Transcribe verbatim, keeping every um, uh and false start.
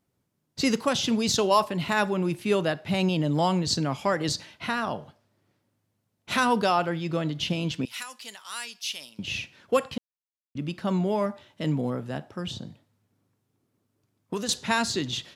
See, the question we so often have when we feel that panging and longness in our heart is, how? How, God, are you going to change me? How can I change? What can I do to become more and more of that person? Well, this passage